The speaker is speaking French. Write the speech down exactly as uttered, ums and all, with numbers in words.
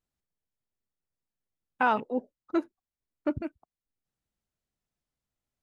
Ah, oh!